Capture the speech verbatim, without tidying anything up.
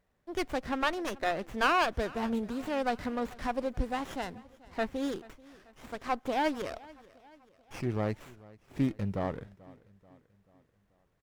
I think it's like her moneymaker. It's not, but I mean, these are like her most coveted possession. Her feet. She's like, how dare you? She likes feet and daughter.